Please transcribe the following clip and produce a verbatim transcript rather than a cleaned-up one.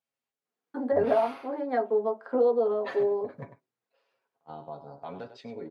"근데 왜 안 뿌리냐."고 막 그러더라고. 아 맞아. 남자 친구